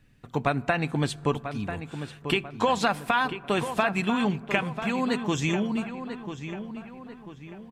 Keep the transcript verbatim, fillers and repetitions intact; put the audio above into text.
Pantani come sportivo, che cosa ha fatto e fa di lui un campione così unico?